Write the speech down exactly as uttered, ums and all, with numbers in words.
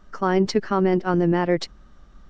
Declined to comment on the matter.